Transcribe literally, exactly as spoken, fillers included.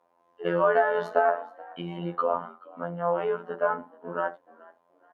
Egoera ez da idilikoa, baina hogei urtetan urrats